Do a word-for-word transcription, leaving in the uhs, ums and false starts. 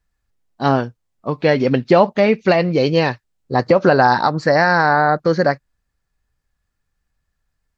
Ờ, ok, vậy mình chốt cái plan vậy nha. Là chốt là là ông sẽ à, tôi sẽ đặt